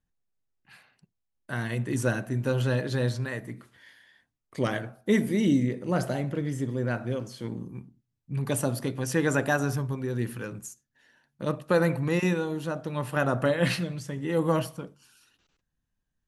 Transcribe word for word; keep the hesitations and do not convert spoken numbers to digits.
Ah, ent- exato, então já, já é genético. Claro. E, e lá está a imprevisibilidade deles. o- Nunca sabes o que é que vai. Chegas a casa é sempre um dia diferente. Ou te pedem comida, ou já te estão a ferrar a perna, não sei o quê. Eu gosto.